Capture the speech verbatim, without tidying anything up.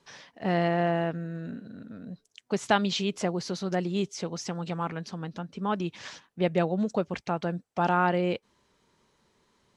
ehm, questa amicizia, questo sodalizio, possiamo chiamarlo insomma in tanti modi, vi abbia comunque portato a imparare